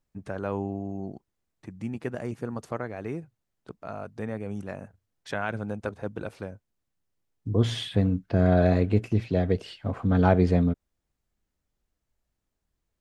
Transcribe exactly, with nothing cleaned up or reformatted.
انت لو تديني كده اي فيلم اتفرج عليه تبقى الدنيا جميلة يعني، عشان عارف ان انت بتحب الافلام. بص انت جيت لي في لعبتي او في ملعبي زي ما